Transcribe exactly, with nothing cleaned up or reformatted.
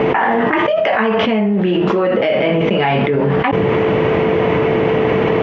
I think I can be good at anything I do. I